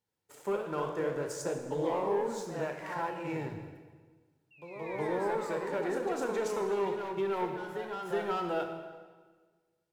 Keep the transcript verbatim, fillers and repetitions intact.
footnote there that said blows that cut in. Blows that cut in. It wasn't just a little, you know, thing on the